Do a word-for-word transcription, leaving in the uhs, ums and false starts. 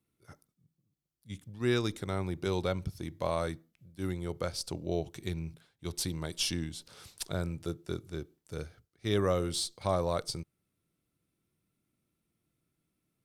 you really can only build empathy by doing your best to walk in your teammates' shoes. And the the the, the heroes, highlights and